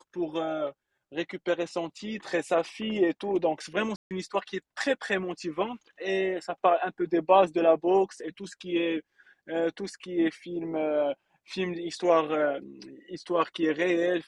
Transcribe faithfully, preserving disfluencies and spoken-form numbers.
pour euh, récupérer son titre et sa fille et tout. Donc, c'est vraiment une histoire qui est très, très motivante et ça parle un peu des bases de la boxe et tout ce qui est, euh, tout ce qui est film, euh, film histoire, euh, histoire qui est réelle,